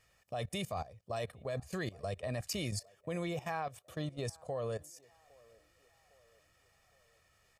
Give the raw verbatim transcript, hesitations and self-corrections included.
like DeFi, like Web three, like N F Ts, when we have previous correlates